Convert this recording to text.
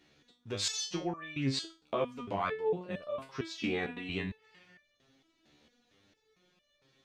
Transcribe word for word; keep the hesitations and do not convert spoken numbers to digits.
the stories of the Bible and of Christianity, and